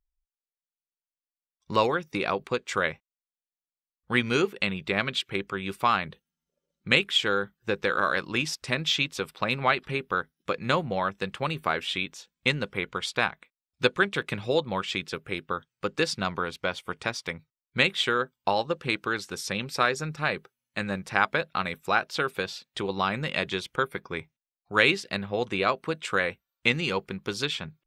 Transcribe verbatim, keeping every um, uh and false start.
Lower the output tray. Remove any damaged paper you find. Make sure that there are at least ten sheets of plain white paper, but no more than twenty-five sheets, in the paper stack. The printer can hold more sheets of paper, but this number is best for testing. Make sure all the paper is the same size and type, and then tap it on a flat surface to align the edges perfectly. Raise and hold the output tray in the open position.